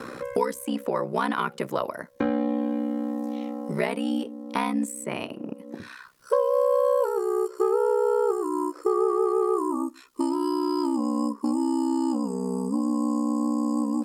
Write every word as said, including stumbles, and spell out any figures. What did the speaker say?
or C four one octave lower. Ready and sing. Ooh, ooh, ooh, ooh, ooh.